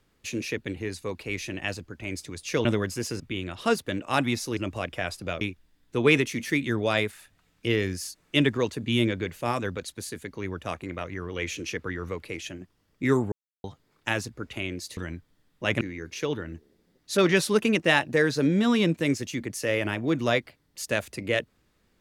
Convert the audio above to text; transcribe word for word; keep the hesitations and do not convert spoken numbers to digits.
relationship and his vocation as it pertains to his children. In other words, this is being a husband, obviously in a podcast about the way that you treat your wife is integral to being a good father, but specifically we're talking about your relationship or your vocation, your role as it pertains to like to your children. So just looking at that, there's a million things that you could say, and I would like Steph to get